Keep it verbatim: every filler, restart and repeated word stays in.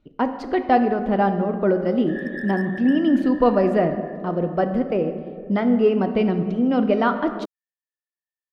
ಅಚ್ಚುಕಟ್ಟಾಗಿರೋ ಥರ ನೋಡ್ಕೊಳ್ಳೋದ್ರಲ್ಲಿ ನಮ್ಮ cleaning supervisor ಅವರ ಬದ್ಧತೆ ನನಗೆ ಮತ್ತು ನಮ್ಮ ಟೀಮ್ನವ್ರಿಗೆಲ್ಲ ಅಚ್ಚು